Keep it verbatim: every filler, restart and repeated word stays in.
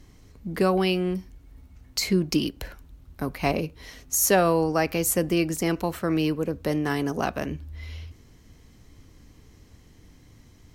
going too deep, okay? So, like I said, the example for me would have been nine eleven.